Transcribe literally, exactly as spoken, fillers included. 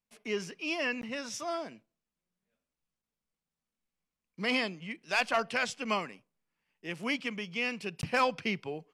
is in his Son. Man, you, that's our testimony. If we can begin to tell people